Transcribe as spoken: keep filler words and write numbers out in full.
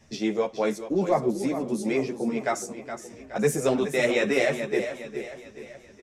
após uso abusivo dos meios de comunicação. A decisão do T R E D F